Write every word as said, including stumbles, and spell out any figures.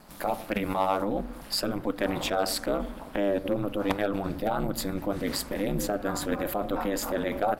ca primarul să-l împuternicească pe domnul Dorinel Munteanu, ținând cont de experiența dânsului, de faptul că este legat